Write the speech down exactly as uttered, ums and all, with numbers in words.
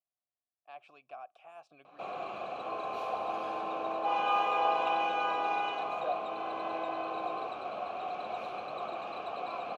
actually got cast and agreed.